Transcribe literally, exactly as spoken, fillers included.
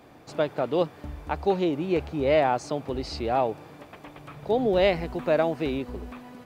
Espectador, a correria que é a ação policial, como é recuperar um veículo?